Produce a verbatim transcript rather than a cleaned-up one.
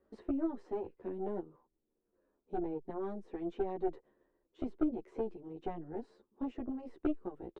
It's for your sake, I know. He made no answer, and she added, She's been exceedingly generous. Why shouldn't we speak of it?